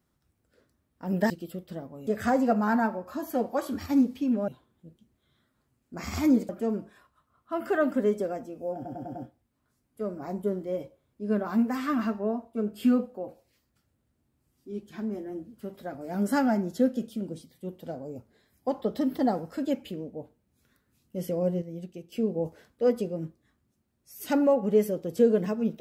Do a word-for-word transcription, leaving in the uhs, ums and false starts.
앙달이 좋더라고요. 이게 가지가 많아고 커서 꽃이 많이 피면 많이 좀 헝클헝클해져 가지고 좀 안 좋은데 이거는 앙당하고 좀 귀엽고 이렇게 하면은 좋더라고요. 양상아니 적게 키운 것이 더 좋더라고요. 꽃도 튼튼하고 크게 피우고. 그래서 올해도 이렇게 키우고 또 지금 삽목을 해서 또 적은 화분이